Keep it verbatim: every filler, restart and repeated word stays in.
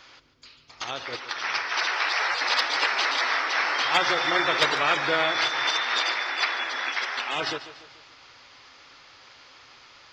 عاشت عاشت منطقة بعبدة عاشت